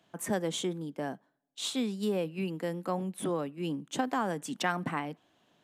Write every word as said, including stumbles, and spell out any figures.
测的是你的事业运跟工作运，抽到了几张牌，